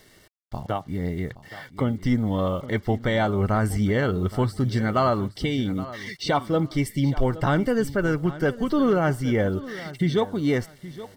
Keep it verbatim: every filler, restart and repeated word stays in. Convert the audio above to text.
Da. E, e. Continuă epopeea lui Raziel, fostul general al lui Cain, și aflăm chestii importante despre trecutul lui Raziel. Și jocul este